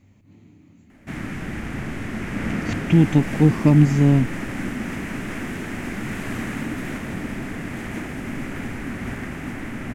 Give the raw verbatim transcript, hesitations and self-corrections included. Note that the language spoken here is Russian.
Кто такой Хамза?